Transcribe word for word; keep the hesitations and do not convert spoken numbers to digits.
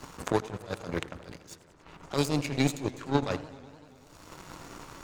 Fortune five hundred companies. I was introduced to a tool by